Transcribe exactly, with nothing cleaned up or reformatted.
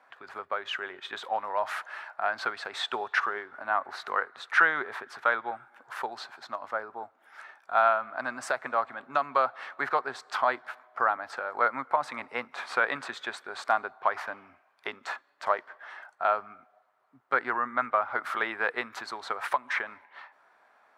with verbose, really. It's just on or off. Uh, and so we say store true, and now it will store it as true if it's available, or false if it's not available. Um, and then the second argument, number, we've got this type parameter where we're passing an int. So int is just the standard Python int type. Um, but you'll remember, hopefully, that int is also a function.